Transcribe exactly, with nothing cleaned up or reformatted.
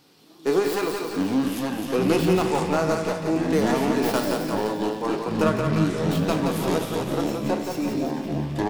Eso es celoso. Pero no es una jornada que apunte a un desastre. Por el contrario, es una jornada que